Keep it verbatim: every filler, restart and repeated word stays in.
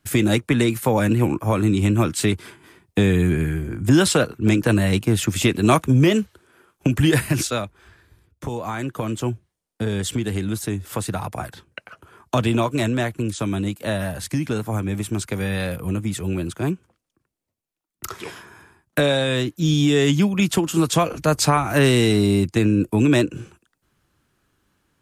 finder ikke belæg for at anholde hende i henhold til øh, videresalg. Mængderne er ikke sufficiente nok, men hun bliver altså på egen konto øh, smidt af helvede til for sit arbejde. Og det er nok en anmærkning, som man ikke er skideglad for at have med, hvis man skal være undervise unge mennesker, ikke? Jo. Øh, I øh, juli to tusind og tolv, der tager øh, den unge mand